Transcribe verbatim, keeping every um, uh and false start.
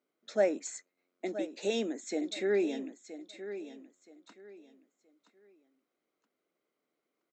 place and became a centurion.